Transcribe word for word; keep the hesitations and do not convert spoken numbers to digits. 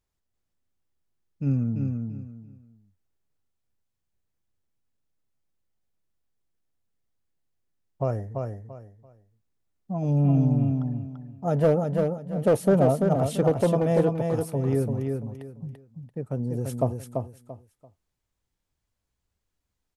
ううんん。はい。はい。ううーん。ん。あ、じゃあ、あ、じゃあ、じゃあそういうのは、なんか仕事のメールとかそういうのっていう感じですか？